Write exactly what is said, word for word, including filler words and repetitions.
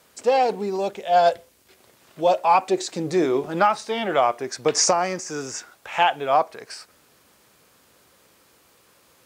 Instead, we look at what optics can do, and not standard optics, but science's patented optics.